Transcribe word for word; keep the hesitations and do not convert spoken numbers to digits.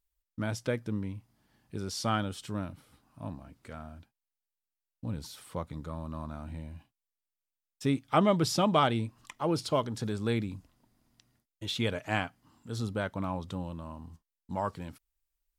Mastectomy is a sign of strength. Oh, my God. What is fucking going on out here? See, I remember somebody, I was talking to this lady, and she had an app. This was back when I was doing um marketing.